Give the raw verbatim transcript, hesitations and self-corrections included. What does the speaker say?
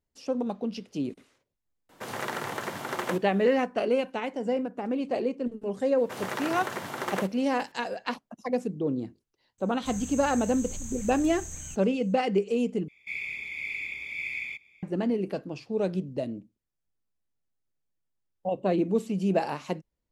الشوربه ما تكونش كتير، وتعملي لها التقليه بتاعتها زي ما بتعملي تقليه الملوخيه وتحطيها، هتاكليها احسن حاجه في الدنيا. طب انا هديكي بقى ما دام بتحبي الباميه طريقه بقى دقيه الباميه زمان اللي كانت مشهوره جدا. اه طيب بصي دي بقى